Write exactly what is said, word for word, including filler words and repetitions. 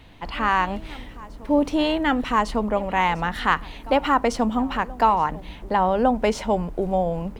ทางผู้ที่นำพาชมโรงแรมอะค่ะได้พาไปชมห้องพักก่อนแล้วลงไปชมอุโมงค์